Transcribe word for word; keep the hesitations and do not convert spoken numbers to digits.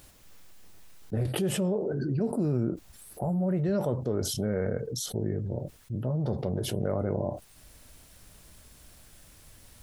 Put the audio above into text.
熱中症、よくあんまり出なかったですね。そういえば。何だったんでしょうね、あれは。